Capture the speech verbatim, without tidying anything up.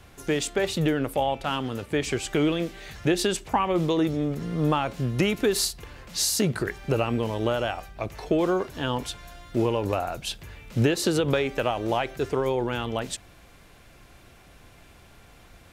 Especially during the fall time when the fish are schooling, this is probably my deepest secret that I'm going to let out. A quarter ounce Willow Vibes. This is a bait that I like to throw around lakes.